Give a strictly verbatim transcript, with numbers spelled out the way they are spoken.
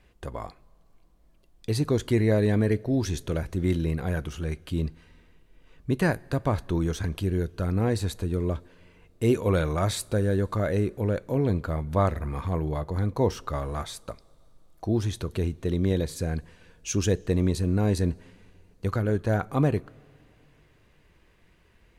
huvittavaa. Esikoiskirjailija Meri Kuusisto lähti villiin ajatusleikkiin. Mitä tapahtuu, jos hän kirjoittaa naisesta, jolla ei ole lasta ja joka ei ole ollenkaan varma, haluaako hän koskaan lasta? Kuusisto kehitteli mielessään Susette-nimisen naisen, joka löytää Amerik-